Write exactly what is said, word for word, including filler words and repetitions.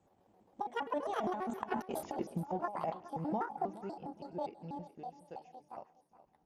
It is more, more closely integrated news-based search results.